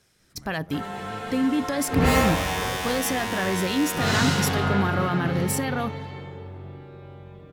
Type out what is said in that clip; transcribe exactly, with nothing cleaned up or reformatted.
para ti. Te invito a escribirme. Puede ser a través de Instagram, estoy como arroba Mar del Cerro,